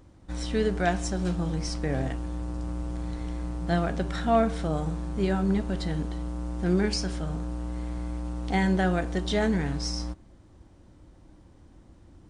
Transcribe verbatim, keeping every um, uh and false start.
through the breaths of the Holy Spirit. Thou art the powerful, the omnipotent, the merciful, and thou art the generous,